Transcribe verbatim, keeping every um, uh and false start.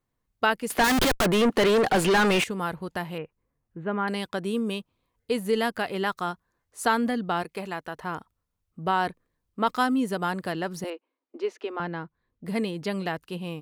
पाकिस्तान के कदीम तरीन अज़ला में शुमार होता है। ज़माने क़दीम में इस ज़िला का इलाक़ा सांदल बार कहलाता था। बार मक़ामी ज़बान का लफ़्ज़ है जिसके माना घने जंगलात के हैं।